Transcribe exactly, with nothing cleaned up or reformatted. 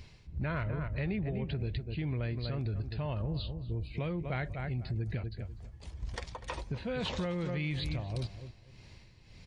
Now, any water that accumulates under the tiles will flow back into the gutter. The first row of eaves tiles